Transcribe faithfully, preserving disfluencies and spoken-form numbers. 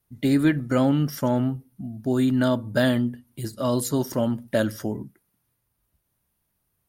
David Brown from Boyna Bend is also from Telford.